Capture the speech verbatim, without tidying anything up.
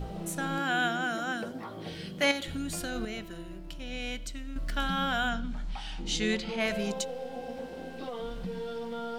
Son, that whosoever cared to come should have it.